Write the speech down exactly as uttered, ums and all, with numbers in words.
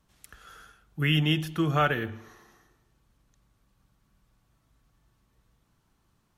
We need to hurry.